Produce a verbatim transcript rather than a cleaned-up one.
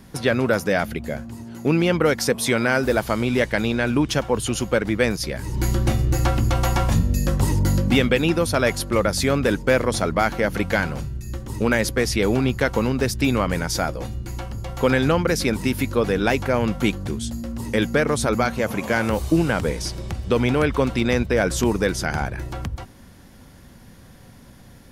llanuras de África. Un miembro excepcional de la familia canina lucha por su supervivencia. Bienvenidos a la exploración del perro salvaje africano, una especie única con un destino amenazado. Con el nombre científico de Lycaon pictus, el perro salvaje africano una vez dominó el continente al sur del Sahara.